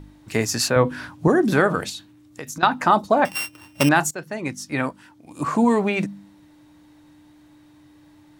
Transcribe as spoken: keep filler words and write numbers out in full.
cases. So we're observers. It's not complex. And that's the thing. It's, you know, who are we